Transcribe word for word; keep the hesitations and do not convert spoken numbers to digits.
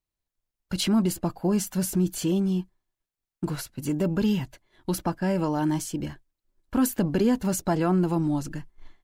Почему беспокойство, смятение? Господи, да бред, успокаивала она себя. Просто бред воспаленного мозга.